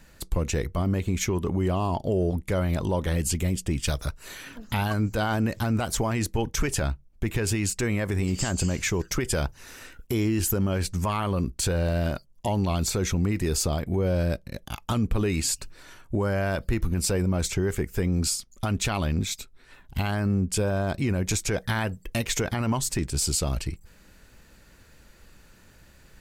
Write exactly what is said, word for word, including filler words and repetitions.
project by making sure that we are all going at loggerheads against each other. And, and, and that's why he's bought Twitter, because he's doing everything he can to make sure Twitter is the most violent uh, online social media site where unpoliced, where people can say the most horrific things unchallenged, and, uh, you know, just to add extra animosity to society.